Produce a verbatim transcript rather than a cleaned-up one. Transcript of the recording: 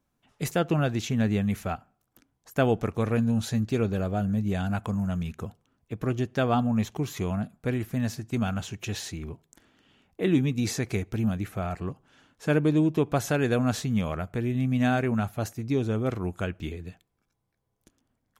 È stato una decina di anni fa. Stavo percorrendo un sentiero della Val Mediana con un amico e progettavamo un'escursione per il fine settimana successivo. E lui mi disse che, prima di farlo, sarebbe dovuto passare da una signora per eliminare una fastidiosa verruca al piede.